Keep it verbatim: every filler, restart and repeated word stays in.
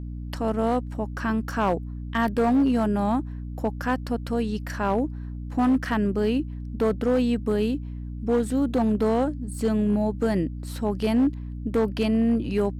थर फखांखाव आदं यन खखा थथयिखाव फन खानबै दद्रयिबै बजु दंद जोंमबोन सगेन दगेन यप